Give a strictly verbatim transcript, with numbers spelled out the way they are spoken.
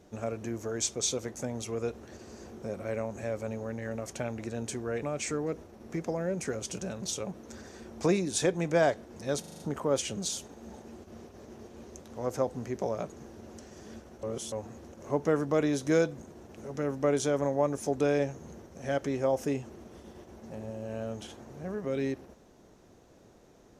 and how to do very specific things with it that I don't have anywhere near enough time to get into right now. Not sure what people are interested in, so please hit me back, ask me questions. I love helping people out. So hope everybody is good. Hope everybody's having a wonderful day, happy, healthy, and everybody